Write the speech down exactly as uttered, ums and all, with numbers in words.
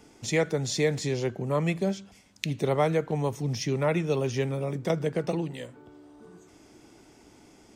Llicenciat en Ciències Econòmiques i treballa com a funcionari de la Generalitat de Catalunya.